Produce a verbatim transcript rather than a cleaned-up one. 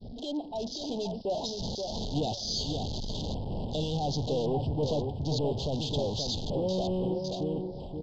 An icing best. Yes, yes. And he has it there with, with like dessert French toast.